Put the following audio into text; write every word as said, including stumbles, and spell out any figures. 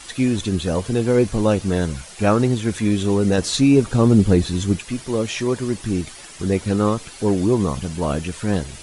excused himself in a very polite manner, drowning his refusal in that sea of commonplaces which people are sure to repeat when they cannot or will not oblige a friend.